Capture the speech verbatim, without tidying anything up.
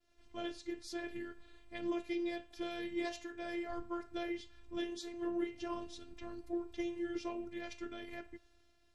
Let's get set here. And looking at uh, yesterday, our birthdays, Lindsay Marie Johnson turned fourteen years old yesterday. Happy